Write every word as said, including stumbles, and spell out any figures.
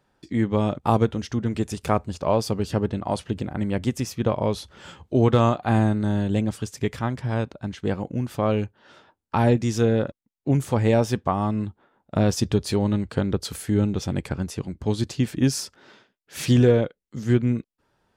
über Arbeit und Studium geht sich gerade nicht aus, aber ich habe den Ausblick, in einem Jahr geht sich's wieder aus, oder eine längerfristige Krankheit, ein schwerer Unfall. All diese unvorhersehbaren äh, Situationen können dazu führen, dass eine Karenzierung positiv ist. Viele würden